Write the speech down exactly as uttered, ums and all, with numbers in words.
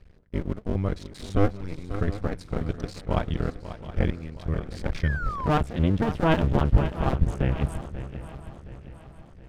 it would almost certainly increase rates further despite Europe heading into a recession. Plus, an interest rate of one point five percent is